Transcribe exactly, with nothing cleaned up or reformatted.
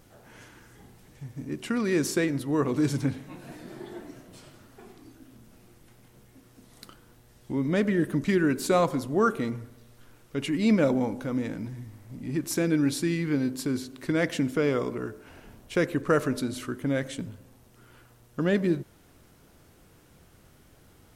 It truly is Satan's world, isn't it? Well, maybe your computer itself is working, but your email won't come in. You hit send and receive, and it says connection failed, or check your preferences for connection. Or maybe